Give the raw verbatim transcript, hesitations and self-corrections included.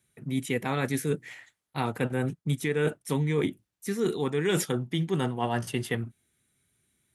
理解到了，就是啊、可能你觉得总有一，就是我的热忱并不能完完全全